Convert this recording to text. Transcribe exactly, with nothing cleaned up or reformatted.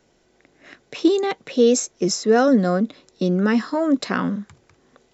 Peanut Paste is well known in my hometown